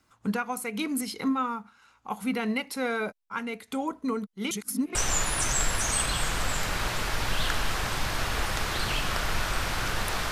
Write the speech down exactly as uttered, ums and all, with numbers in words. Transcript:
Und daraus ergeben sich immer auch wieder nette Anekdoten und Geschichten.